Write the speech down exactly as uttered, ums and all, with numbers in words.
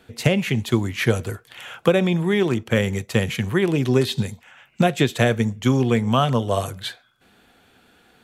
attention to each other. But I mean really paying attention, really listening, not just having dueling monologues.